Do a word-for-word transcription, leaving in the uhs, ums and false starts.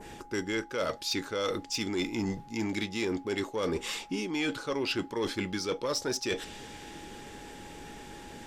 тэ гэ ка, психоактивный ингредиент марихуаны, и имеют хороший профиль безопасности.